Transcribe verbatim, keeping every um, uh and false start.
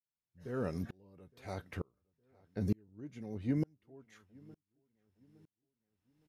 Baron Blood attacked her, and the original Human Torch